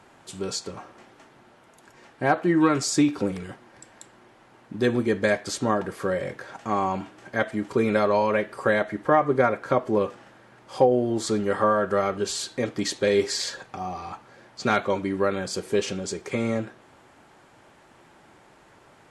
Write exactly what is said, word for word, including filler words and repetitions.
Vista. After you run CCleaner, then we get back to Smart Defrag. Um, after you cleaned out all that crap, you probably got a couple of holes in your hard drive, just empty space. Uh, it's not going to be running as efficient as it can.